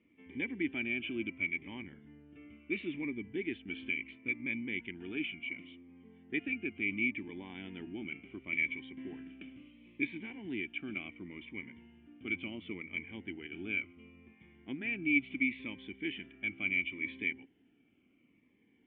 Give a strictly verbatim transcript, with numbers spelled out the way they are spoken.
Never be financially dependent on her. This is one of the biggest mistakes that men make in relationships. They think that they need to rely on their woman for financial support. This is not only a turnoff for most women, but it's also an unhealthy way to live. A man needs to be self-sufficient and financially stable.